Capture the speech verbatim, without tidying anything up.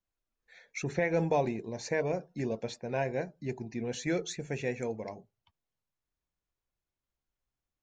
S'ofega amb oli la ceba i la pastanaga i a continuació s'hi afegeix el brou.